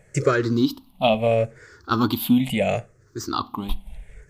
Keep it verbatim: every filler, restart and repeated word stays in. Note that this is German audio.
Die Baldi nicht. Aber, aber gefühlt ja. Das ist ein Upgrade.